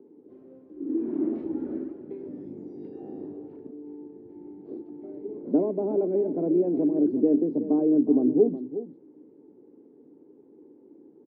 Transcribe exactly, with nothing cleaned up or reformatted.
Nababahala ngayon ang karamihan sa mga residente sa bayan ng Tumanhog